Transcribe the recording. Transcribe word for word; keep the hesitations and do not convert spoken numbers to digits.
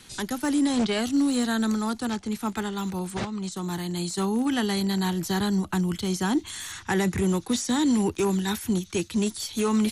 Ankafaliana indray no iarana aminao ato anatin'ny fampalalam-baovao amin'izao maraina izao. Lalaina nalijara no anolitra izany. Alain Bruno kosa no eo amin'ny lafiny teknika. Eo amin'ny